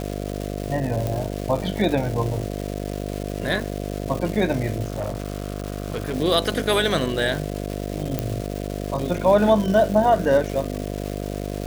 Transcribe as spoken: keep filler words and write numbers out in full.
Ne diyorsun ya? Bakırköy'de miydi onlar? Ne? Bakırköy'de mi girdin sen? Bakır, bu Atatürk Havalimanı'nda ya. Hmm. Atatürk Havalimanı ne, ne halde ya şu an?